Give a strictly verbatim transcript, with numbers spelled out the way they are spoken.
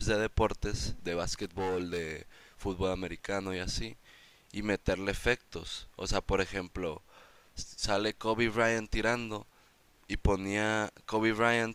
de deportes, de básquetbol, de fútbol americano y así, y meterle efectos. O sea, por ejemplo, sale Kobe Bryant tirando y ponía Kobe Bryant